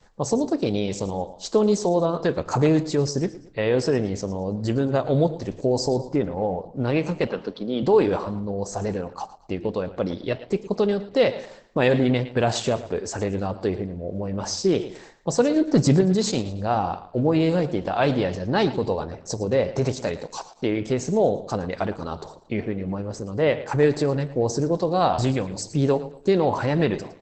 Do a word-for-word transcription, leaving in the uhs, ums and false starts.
まあ、その時に、その、人に相談というか壁打ちをする。えー要するに、その、自分が思ってる構想っていうのを投げかけた時にどういう反応をされるのかっていうことをやっぱりやっていくことによって、まあ、よりね、ブラッシュアップされるなというふうにも思いますし、まあ、それによって自分自身が思い描いていたアイディアじゃないことがね、そこで出てきたりとかっていうケースもかなりあるかなというふうに思いますので、壁打ちをね、こうすることが授業のスピードっていうのを早めると